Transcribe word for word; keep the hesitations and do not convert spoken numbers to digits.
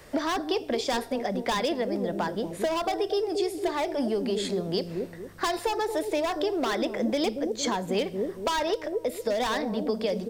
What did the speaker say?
विभाग के प्रशासनिक अधिकारी रविंद्र पागी, सभापति के निजी सहायक योगेश लुंगी, हंसा बस सेवा के मालिक दिलीप झाजेर पारीख इस दौरान डिपो के अधिकारी